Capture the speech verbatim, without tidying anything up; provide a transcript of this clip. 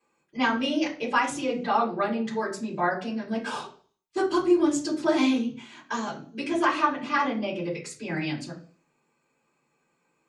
Now me, if I see a dog running towards me barking, I'm like, oh, the puppy wants to play, uh, because I haven't had a negative experience. Or